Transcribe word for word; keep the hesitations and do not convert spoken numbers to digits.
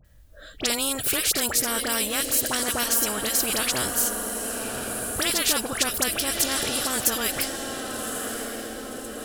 Menin flyktingslager jetzt eine Bastion des Widerstands. Britische Botschafter Kettler Ivan zurück.